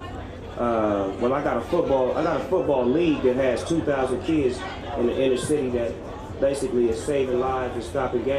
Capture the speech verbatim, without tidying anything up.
Uh, well, I got a football. I got a football league that has two thousand kids in the inner city that basically is saving lives and stopping gangs.